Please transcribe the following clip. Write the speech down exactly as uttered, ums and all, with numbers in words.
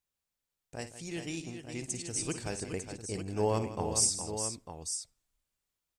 Bei viel Regen dehnt sich das Rückhaltebecken enorm aus.